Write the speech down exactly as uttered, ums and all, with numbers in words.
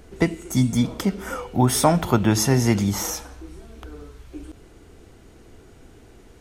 peptidique au centre de ces hélices.